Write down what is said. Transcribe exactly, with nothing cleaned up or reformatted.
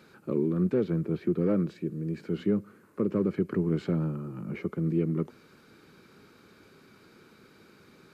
l'entesa entre ciutadans i administració per tal de fer progressar això que en diem la